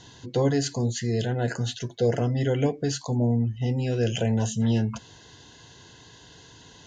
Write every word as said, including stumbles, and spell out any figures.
Autores consideran al constructor Ramiro López como un genio del Renacimiento.